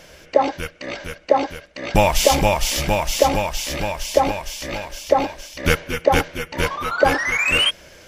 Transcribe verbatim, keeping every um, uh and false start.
Boss, boss, boss, boss, boss, boss, boss, boss.